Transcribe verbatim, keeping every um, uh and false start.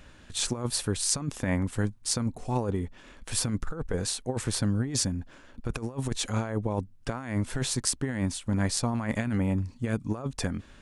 which loves for something, for some quality, for some purpose, or for some reason, but the love which I, while dying, first experienced when I saw my enemy and yet loved him.